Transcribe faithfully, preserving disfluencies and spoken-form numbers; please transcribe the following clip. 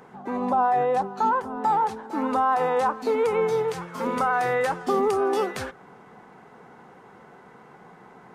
Maya, Maya, Maya.